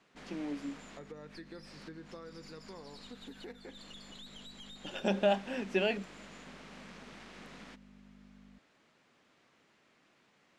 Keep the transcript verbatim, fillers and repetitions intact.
Qui m'ont dit. Ah bah fais gaffe si je devais pas un autre lapin hein. C'est vrai que